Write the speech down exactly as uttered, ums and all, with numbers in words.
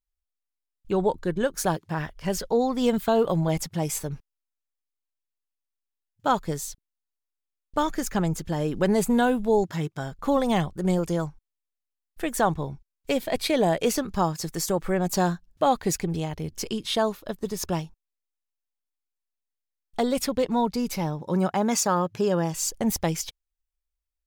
Your What Good Looks Like pack has all the info on where to place them. Barkers. Barkers come into play when there's no wallpaper calling out the meal deal. For example, if a chiller isn't part of the store perimeter, barkers can be added to each shelf of the display. A little bit more detail on your M S R, P O S and space.